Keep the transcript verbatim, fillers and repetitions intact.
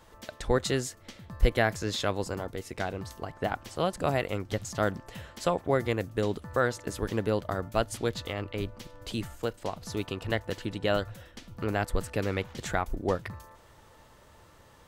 torches, pickaxes, shovels, and our basic items like that. So let's go ahead and get started. So what we're going to build first is we're going to build our butt switch and a T flip-flop so we can connect the two together, and that's what's going to make the trap work.